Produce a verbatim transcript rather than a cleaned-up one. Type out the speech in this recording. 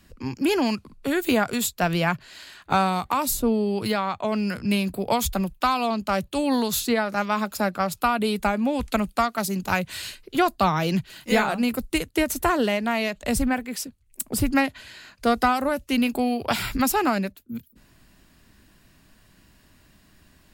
minun hyviä ystäviä äh, asuu ja on niin kuin ostanut talon tai tullut sieltä vähäksi aikaa stadiin tai muuttanut takaisin tai jotain. Joo. Ja niin kuin, tiedätkö, tälleen näin, että esimerkiksi sitten me tota, ruvettiin niin kuin, mä sanoin, että